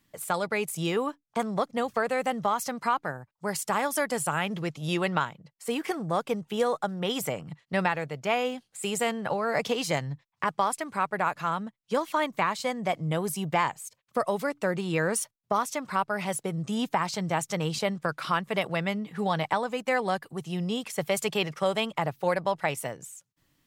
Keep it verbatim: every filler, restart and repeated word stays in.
celebrates you, then look no further than Boston Proper, where styles are designed with you in mind, so you can look and feel amazing, no matter the day, season, or occasion. At boston proper dot com, you'll find fashion that knows you best. For over thirty years, Boston Proper has been the fashion destination for confident women who want to elevate their look with unique, sophisticated clothing at affordable prices.